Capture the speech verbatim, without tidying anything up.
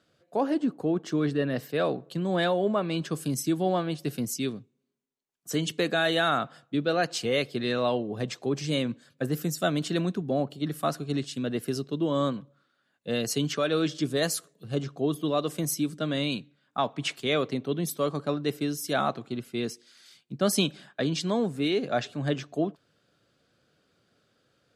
Qual head coach hoje da N F L que não é ou uma mente ofensiva ou uma mente defensiva? Se a gente pegar aí, ah, Bill Belichick, ele é lá o head coach G M, mas defensivamente ele é muito bom. O que ele faz com aquele time? A defesa todo ano. É, se a gente olha hoje diversos head coaches do lado ofensivo também. Ah, o Pete Carroll tem todo um histórico com aquela defesa de Seattle que ele fez. Então, assim, a gente não vê, acho que um head coach